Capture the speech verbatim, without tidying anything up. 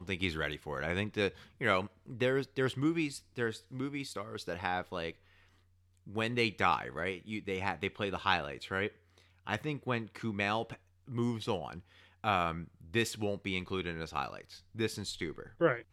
think he's ready for it. I think that, you know, there's there's movies there's movie stars that have, like, when they die, right? You they have they play the highlights, right? I think when Kumail moves on, um, this won't be included in his highlights. This and Stuber, right?